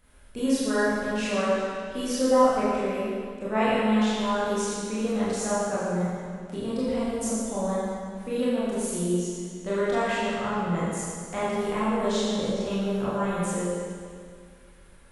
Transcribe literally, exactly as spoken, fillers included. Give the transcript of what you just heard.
These were, in short, peace without victory, the right of nationalities to freedom and self-government, the independence of Poland, freedom of the seas, the reduction of armaments, and the abolition and entangling alliances.